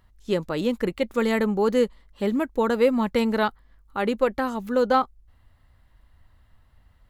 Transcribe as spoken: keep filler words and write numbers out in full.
என் பையன் கிரிக்கெட் விளையாடும் போது ஹெல்மெட் போடவே மாட்டேங்கிறான். அடிபட்டா அவ்ளோ தான்.